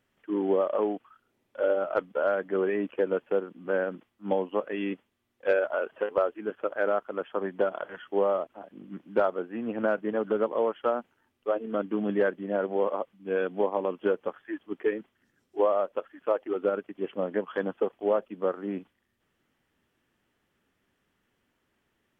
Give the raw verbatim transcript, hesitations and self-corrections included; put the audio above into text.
ئەو گەورەی کە لەسەر مۆزوعی سەربازی لەسەر عێراق لە شەڕی داعش و دابەزینی هەناردینە و لەگەڵ ئەوەشە توانیمان دو ملیار دینار بۆ هەڵەبجە تەخسیس بکەین و تەخسیساتی وەزارەتی پێشمەرگە بخەینە سەر قواتی بەڕی